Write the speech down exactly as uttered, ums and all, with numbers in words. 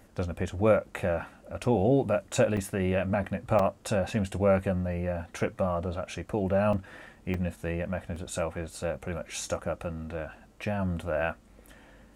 Doesn't appear to work uh, at all, but at least the uh, magnet part uh, seems to work, and the uh, trip bar does actually pull down, even if the uh, magnet itself is uh, pretty much stuck up and uh, jammed there.